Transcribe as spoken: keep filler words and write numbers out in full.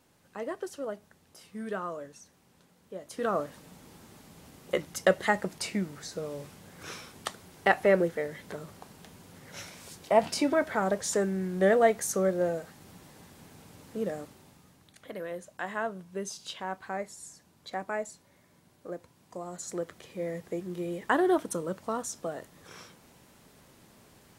I got this for like two dollars. Yeah, two dollars. A, a pack of two, so at Family Fair though. I have two more products and they're like sort of, you know. Anyways, I have this Chap Ice, Chap Ice lip gloss, lip care thingy. I don't know if it's a lip gloss, but